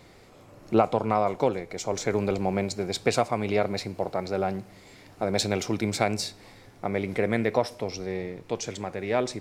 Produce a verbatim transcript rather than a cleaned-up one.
La tornada al col·le, que sol ser un dels moments de despesa familiar més importants de l'any. A més, en els últims anys, amb l'increment de costos de tots els materials i